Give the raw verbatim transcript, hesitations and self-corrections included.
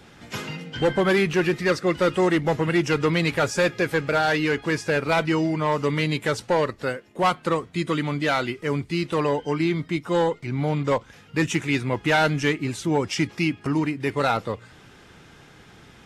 Buon pomeriggio gentili ascoltatori, buon pomeriggio, domenica sette febbraio e questa è Radio uno Domenica Sport. Quattro titoli mondiali e un titolo olimpico, il mondo del ciclismo piange il suo C T pluridecorato.